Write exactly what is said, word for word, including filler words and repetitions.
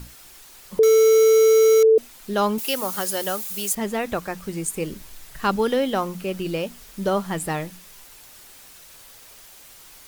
লংকে মহাজনক বিশ হাজাৰ টকা খুজিছিল, খাবলৈ লংকে দিলে দহ হাজাৰ।